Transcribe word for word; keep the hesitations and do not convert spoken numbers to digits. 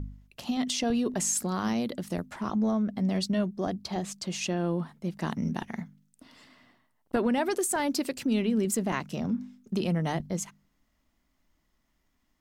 can't show you a slide of their problem, and there's no blood test to show they've gotten better. But whenever the scientific community leaves a vacuum, the internet is